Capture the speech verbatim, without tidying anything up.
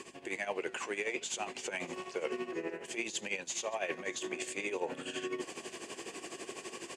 being able to create something that feeds me inside, makes me feel